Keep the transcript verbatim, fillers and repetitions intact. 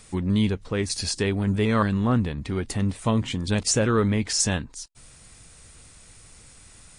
would need a place to stay when they are in London to attend functions et cetera makes sense.